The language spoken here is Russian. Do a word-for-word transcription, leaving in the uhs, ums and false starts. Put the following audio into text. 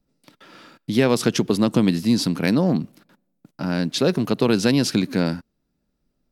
Я вас хочу познакомить с Денисом Крайновым, человеком, который за несколько